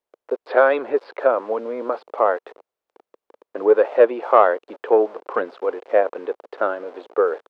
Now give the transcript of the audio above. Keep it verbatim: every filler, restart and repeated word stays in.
The time has come when we must part." And with a heavy heart he told the prince what had happened at the time of his birth.